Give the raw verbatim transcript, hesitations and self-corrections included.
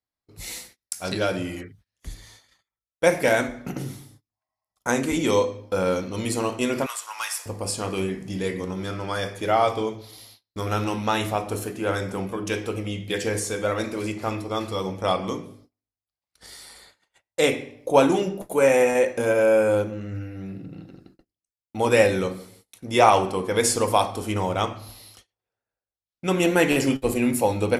Al di là Sì. di... Perché anche io eh, non mi sono, in realtà non sono mai stato appassionato di, di Lego, non mi hanno mai attirato, non hanno mai fatto effettivamente un progetto che mi piacesse veramente così tanto tanto da comprarlo. E qualunque ehm, modello di auto che avessero fatto finora non mi è mai piaciuto fino in fondo